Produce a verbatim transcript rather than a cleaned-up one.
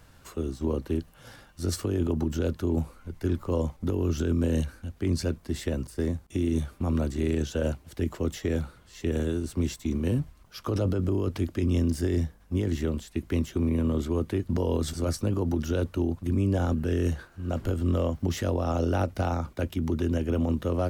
złotych. Ze swojego budżetu tylko dołożymy pięćset tysięcy i mam nadzieję, że w tej kwocie się zmieścimy. Szkoda by było tych pieniędzy nie wziąć, tych pięciu milionów złotych, bo z własnego budżetu gmina by na pewno musiała lata taki budynek remontować.